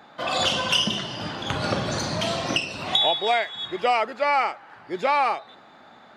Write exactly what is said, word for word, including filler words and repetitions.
All black. Good job, good job, good job.